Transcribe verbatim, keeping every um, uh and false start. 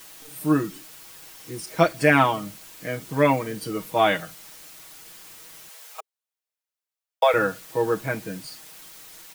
fruit is cut down and thrown into the fire. Water for repentance.